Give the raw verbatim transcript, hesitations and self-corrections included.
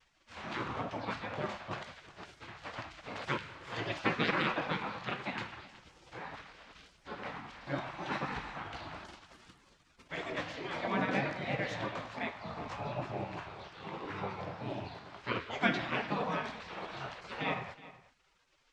이걸 잘